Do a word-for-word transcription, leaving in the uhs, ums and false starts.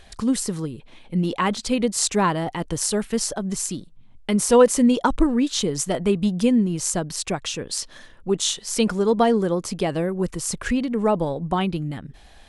exclusively in the agitated strata at the surface of the sea. And so it's in the upper reaches that they begin these substructures, which sink little by little together with the secreted rubble binding them.